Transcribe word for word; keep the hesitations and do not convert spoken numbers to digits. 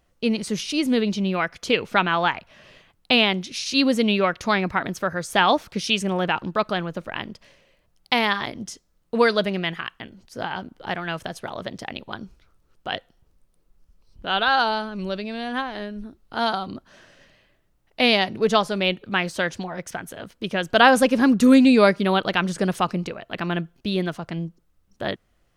in, so she's moving to New York too from L A. And she was in New York touring apartments for herself because she's going to live out in Brooklyn with a friend. And we're living in Manhattan. So, uh, I don't know if that's relevant to anyone, but ta-da, I'm living in Manhattan. Um, and which also made my search more expensive because, but I was like, if I'm doing New York, you know what? Like, I'm just going to fucking do it. Like, I'm going to be in the fucking, the